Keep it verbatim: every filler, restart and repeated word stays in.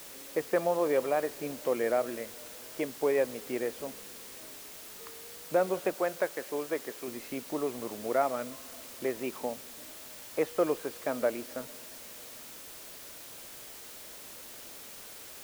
Este modo de hablar es intolerable. ¿Quién puede admitir eso? Dándose cuenta Jesús de que sus discípulos murmuraban, les dijo: ¿esto los escandaliza?